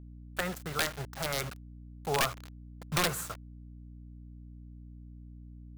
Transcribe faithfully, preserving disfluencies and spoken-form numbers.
fancy Latin tag for bless them.